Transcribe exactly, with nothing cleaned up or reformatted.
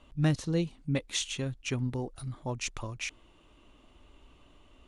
Medley, mixture, jumble and hodgepodge.